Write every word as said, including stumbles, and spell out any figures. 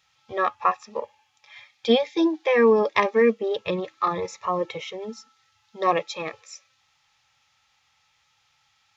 not possible. Do you think there will ever be any honest politicians? Not a chance.